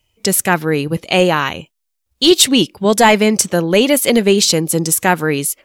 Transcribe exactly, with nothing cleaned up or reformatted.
discovery with A I. Each week, we'll dive into the latest innovations and discoveries